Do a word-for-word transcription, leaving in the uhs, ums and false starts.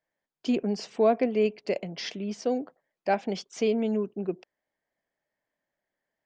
Die uns vorgelegte Entschließung darf nicht zehn Minuten gebraucht